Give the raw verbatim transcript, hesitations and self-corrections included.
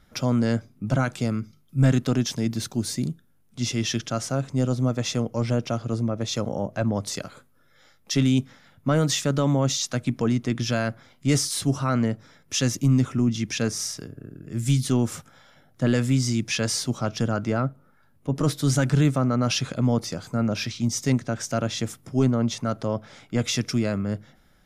zaskoczony brakiem merytorycznej dyskusji w dzisiejszych czasach. Nie rozmawia się o rzeczach, rozmawia się o emocjach. Czyli mając świadomość, taki polityk, że jest słuchany przez innych ludzi, przez widzów telewizji, przez słuchaczy radia, po prostu zagrywa na naszych emocjach, na naszych instynktach, stara się wpłynąć na to, jak się czujemy.